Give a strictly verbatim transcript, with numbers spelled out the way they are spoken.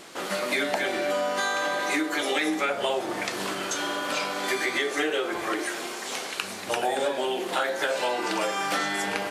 You can, you can leave that load. You can get rid of it, preacher. The Lord will take that load away.